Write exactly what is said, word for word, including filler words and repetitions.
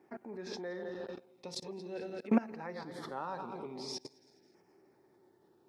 merken wir schnell, dass unsere immer gleichen Fragen uns